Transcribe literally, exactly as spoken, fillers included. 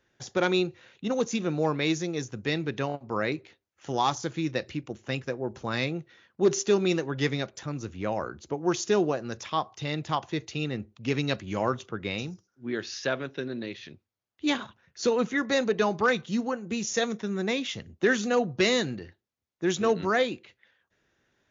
But I mean, you know what's even more amazing is the bend but don't break philosophy that people think that we're playing would still mean that we're giving up tons of yards, but we're still what in the top ten, top fifteen and giving up yards per game. We are seventh in the nation. Yeah. So if you're bend but don't break, you wouldn't be seventh in the nation. There's no bend. There's no mm-hmm. break.